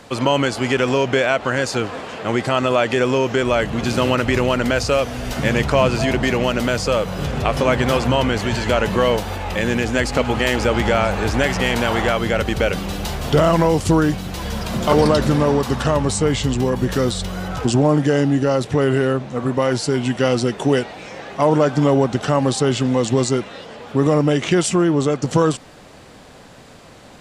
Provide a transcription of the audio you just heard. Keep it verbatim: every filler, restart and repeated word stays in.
Those moments we get a little bit apprehensive and we kind of like get a little bit like we just don't want to be the one to mess up, and it causes you to be the one to mess up. I feel like in those moments we just got to grow, and in this next couple games that we got, this next game that we got, we got to be better. Down oh three, I would like to know what the conversations were, because it was one game you guys played here. Everybody said you guys had quit. I would like to know what the conversation was. Was it, we're going to make history? Was that the first